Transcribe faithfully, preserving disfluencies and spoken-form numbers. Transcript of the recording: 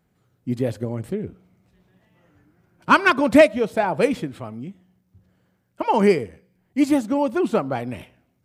You're just going through. I'm not going to take your salvation from you. Come on here. You're just going through something right now.